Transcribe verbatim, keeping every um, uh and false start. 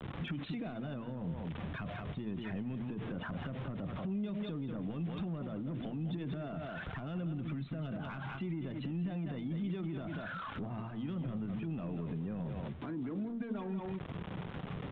좋지가 않아요. 갑, 갑질, 잘못됐다, 답답하다, 폭력적이다, 원통하다, 이거 범죄다, 당하는 분들 불쌍하다, 악질이다, 진상이다, 이기적이다. 와, 이런 단어들 쭉 나오거든요. 아니, 명문대 나온